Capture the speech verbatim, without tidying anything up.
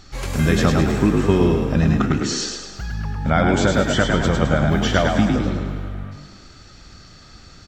And they shall be fruitful and increase. And I will set up shepherds over them which shall feed them.